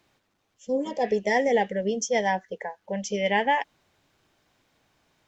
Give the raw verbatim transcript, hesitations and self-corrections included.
Fou la capital de la província d'Àfrica, considerada